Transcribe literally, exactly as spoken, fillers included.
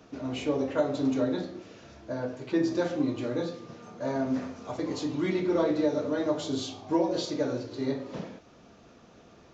I'm sure the crowds enjoyed it. Uh, the kids definitely enjoyed it. Um, I think it's a really good idea that Rhinox has brought this together today.